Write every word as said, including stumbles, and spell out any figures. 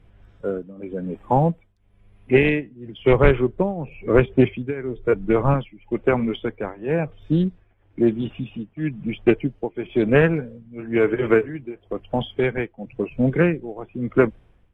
euh, dans les années trente. Et il serait, je pense, resté fidèle au Stade de Reims jusqu'au terme de sa carrière si les vicissitudes du statut professionnel ne lui avaient valu d'être transféré contre son gré au Racing Club